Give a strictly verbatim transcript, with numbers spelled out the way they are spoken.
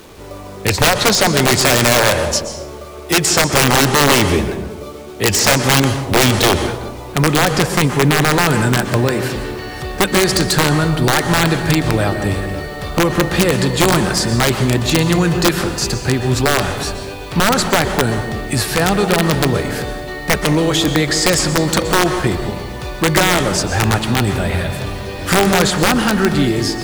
It's not just something we say in our heads. It's something we believe in. It's something we do. And would like to think we're not alone in that belief. That there's determined, like-minded people out there who are prepared to join us in making a genuine difference to people's lives. Maurice Blackburn is founded on the belief that the law should be accessible to all people, regardless of how much money they have. For almost one hundred years,